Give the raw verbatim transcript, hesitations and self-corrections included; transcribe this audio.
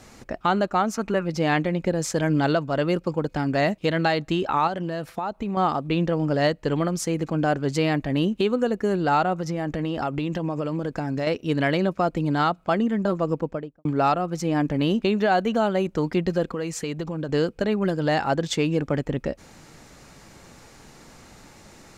அந்த கான்சர்ட்ல விஜய் ஆண்டனிக்கு ரசிகர்கள் நல்ல வரவேற்பு கொடுத்தாங்க. இரண்டாயிரத்தி ஆறுல ஃபாத்திமா அப்படின்றவங்களை திருமணம் செய்து கொண்டார் விஜய் ஆண்டனி. இவங்களுக்கு லாரா விஜய் ஆண்டனி அப்படின்ற மகளும் இருக்காங்க. இந்த நிலையில பாத்தீங்கன்னா பனிரெண்டாம் வகுப்பு படிக்கும் லாரா விஜய் ஆண்டனி இன்று அதிகாலை தூக்கிட்டு தற்கொலை செய்து கொண்டது திரையுலகில் அதிர்ச்சியை ஏற்படுத்தியிருக்கு.